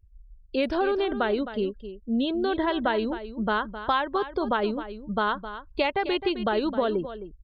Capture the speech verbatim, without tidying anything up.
এ ধরনের বায়ুকে নিম্নঢাল বায়ু বা পার্বত্য বায়ু বা ক্যাটাবেটিক বায়ু বলে।